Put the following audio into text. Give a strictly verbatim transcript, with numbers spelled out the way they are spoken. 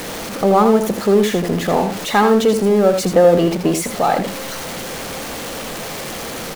along with the pollution control, challenges New York's ability to be supplied.